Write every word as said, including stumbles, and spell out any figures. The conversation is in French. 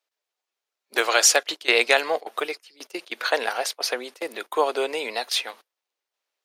devrait s'appliquer également aux collectivités qui prennent la responsabilité de coordonner une action.